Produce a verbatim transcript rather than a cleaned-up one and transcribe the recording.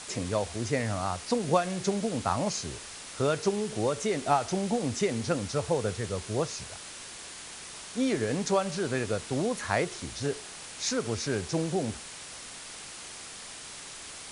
请教胡先生啊，纵观中共党史和中国建啊中共建政之后的这个国史啊，一人专制的这个独裁体制，是不是中共